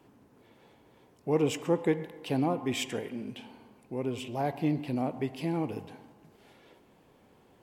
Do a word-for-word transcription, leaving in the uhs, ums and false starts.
What is crooked cannot be straightened. What is lacking cannot be counted.